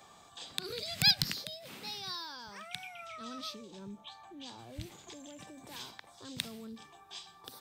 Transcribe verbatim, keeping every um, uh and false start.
Oh, look how cute they are. I want to shoot them. No, you're waking up. I'm going.